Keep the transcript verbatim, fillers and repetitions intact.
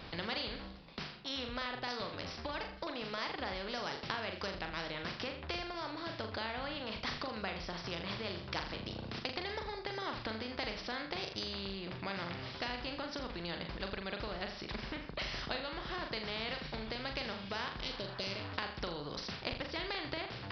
Ana Marín y Marta Gómez por Unimar Radio Global. A ver, cuéntame, Adriana, ¿qué tema vamos a tocar hoy en estas conversaciones del cafetín? Hoy tenemos un tema bastante interesante y, bueno, cada quien con sus opiniones, lo primero que voy a decir. Hoy vamos a tener un tema que nos va a tocar a todos, especialmente